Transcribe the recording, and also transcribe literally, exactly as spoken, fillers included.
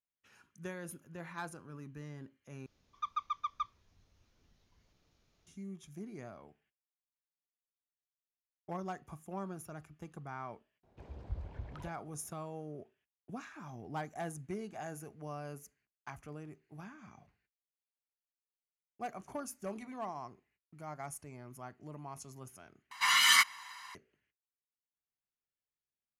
There's there hasn't really been a huge video or like performance that I can think about that was so wow, like as big as it was after Lady. Wow. Like, of course, don't get me wrong, Gaga stands, like, Little Monsters, listen.